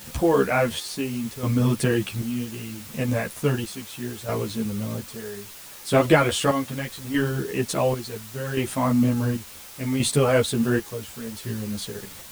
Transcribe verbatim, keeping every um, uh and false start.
support I've seen to a military community in that thirty-six years I was in the military. So I've got a strong connection here. It's always a very fond memory, and we still have some very close friends here in this area.